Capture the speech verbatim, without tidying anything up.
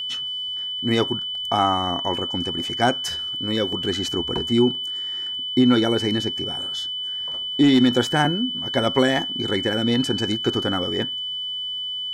no hi ha hagut uh, el recompte verificat, no hi ha hagut registre operatiu i no hi ha les eines activades. I mentrestant, a cada ple i reiteradament se'ns ha dit que tot anava bé.